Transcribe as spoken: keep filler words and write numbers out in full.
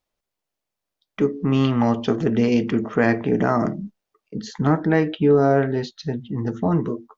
Took me most of the day to track you down. It's not like you are listed in the phone book.